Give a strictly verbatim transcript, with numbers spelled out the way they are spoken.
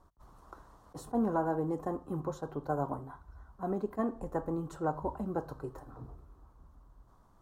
Espainola da benetan inposatuta dagoena, Amerikan eta penintsulako hainbat tokitan.